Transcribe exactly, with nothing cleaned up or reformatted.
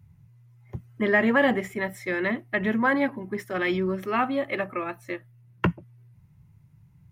Nell'arrivare a destinazione, la Germania conquistò la Jugoslavia e la Croazia.